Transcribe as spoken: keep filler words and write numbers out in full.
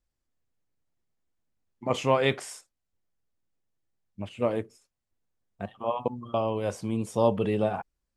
مشروع اكس. مشروع اكس. هو وياسمين صبري، لا.